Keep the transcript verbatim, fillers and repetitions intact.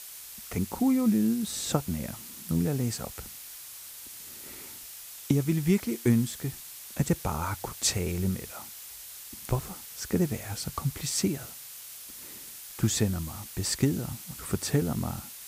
Den kunne jo lyde sådan her. Nu vil jeg læse op. Jeg ville virkelig ønske, at jeg bare kunne tale med dig. Hvorfor skal det være så kompliceret? Du sender mig beskeder, og du fortæller mig,